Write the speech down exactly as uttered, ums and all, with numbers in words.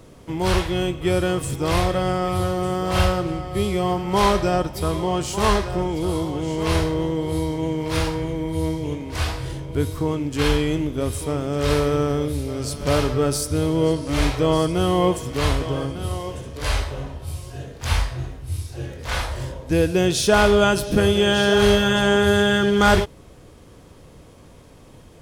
مرغ گرفتارم بیا مادر تماشا کن، به کنج این قفس پر بسته و بیدانه افتادم. دل شب از پی مرگ